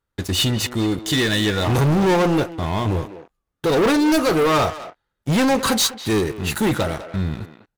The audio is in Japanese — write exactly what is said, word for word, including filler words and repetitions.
別に新築綺麗な家だ。何もわかんない。ああもうだから俺の中では家の価値って低いから、うん、